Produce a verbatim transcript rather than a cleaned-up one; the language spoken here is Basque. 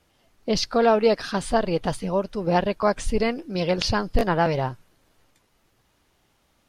Eskola horiek jazarri eta zigortu beharrekoak ziren Miguel Sanzen arabera.